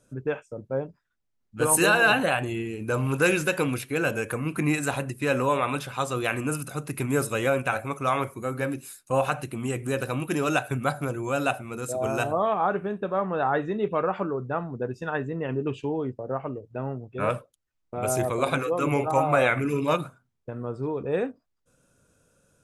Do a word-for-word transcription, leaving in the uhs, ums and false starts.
بتحصل، فاهم؟ طول بس لا عمرنا. لا يعني ده المدرس ده كان مشكله، ده كان ممكن يأذي حد فيها، اللي هو ما عملش حذر يعني. الناس بتحط كميه صغيره، انت على كلامك لو عمل انفجار جامد فهو حط كميه كبيره، ده كان ممكن يولع في المعمل ويولع في المدرسه كلها. اه عارف انت بقى، م- عايزين يفرحوا اللي قدامهم، المدرسين عايزين يعملوا شو يفرحوا اللي قدامهم وكده. ها، ف- بس يفرحوا اللي فالموضوع قدامهم فهم بصراحه يعملوا نار. كان مذهول ايه.